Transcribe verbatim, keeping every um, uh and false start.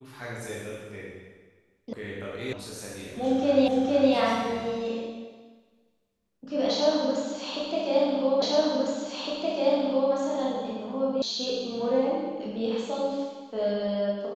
ممكن ممكن يعني ممكن يبقى شبهه بس في حتة كده إن هو شبهه بس في حتة كده إن هو مثلًا إن هو بي شيء مرعب بيحصل في في